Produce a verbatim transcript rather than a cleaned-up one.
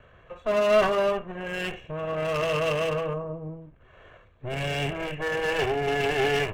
salvation. Be there.